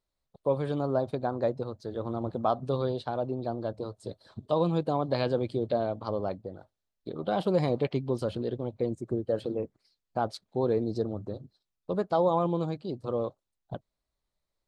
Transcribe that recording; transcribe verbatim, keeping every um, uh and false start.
Professional লাইফে গান গাইতে হচ্ছে, যখন আমাকে বাধ্য হয়ে সারাদিন গান গাইতে হচ্ছে, তখন হয়তো আমার দেখা যাবে কি ওটা ভালো লাগবে না। ওটা আসলে, হ্যাঁ এটা ঠিক বলছো, আসলে এরকম একটা ইনসিকিউরিটি আসলে কাজ করে নিজের মধ্যে। তবে তাও আমার মনে হয় কি, ধরো